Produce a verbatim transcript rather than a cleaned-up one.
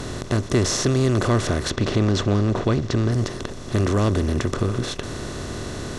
At this, Simeon Carfax became as one quite demented, and Robin interposed.